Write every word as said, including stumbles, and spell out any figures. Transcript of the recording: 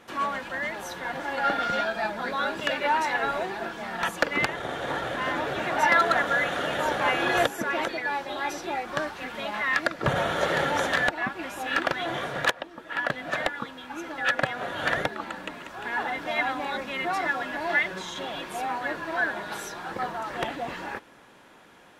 Smaller birds from a elongated toe. See that? Um, you can tell what a bird eats by the size of their feet. If they have toes that are about the same length, uh, that generally means that they're a male eater. Uh, but if they have an elongated toe in the front, she eats smaller birds.